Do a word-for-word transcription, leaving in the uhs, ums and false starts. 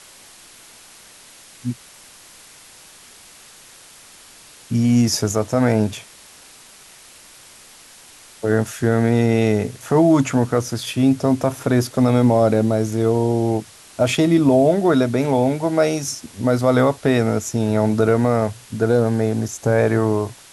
Isso, exatamente. Foi um filme. Foi o último que eu assisti, então tá fresco na memória, mas eu achei ele longo, ele é bem longo, mas, mas valeu a pena, assim. É um drama, drama meio mistério.